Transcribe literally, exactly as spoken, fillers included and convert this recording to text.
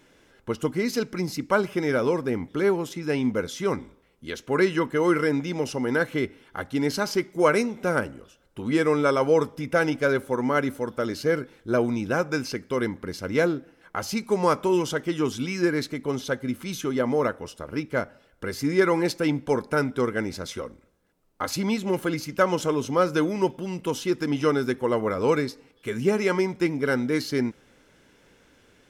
puesto que es el principal generador de empleos y de inversión. Y es por ello que hoy rendimos homenaje a quienes hace cuarenta años tuvieron la labor titánica de formar y fortalecer la unidad del sector empresarial, así como a todos aquellos líderes que con sacrificio y amor a Costa Rica presidieron esta importante organización. Asimismo, felicitamos a los más de uno punto siete millones de colaboradores que diariamente engrandecen